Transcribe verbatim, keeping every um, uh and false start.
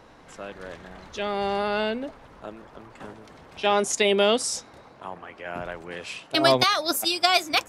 Outside right now. John. I'm, I'm coming. John Stamos. Oh my god, I wish. And with oh. that, we'll see you guys next